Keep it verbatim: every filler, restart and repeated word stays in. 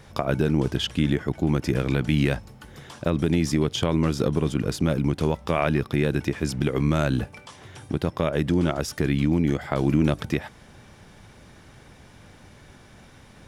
عدن وتشكيل حكومة أغلبية. ألبانيزي وتشالمرز أبرز الأسماء المتوقعة لقيادة حزب العمال. متقاعدون عسكريون يحاولون اقتحام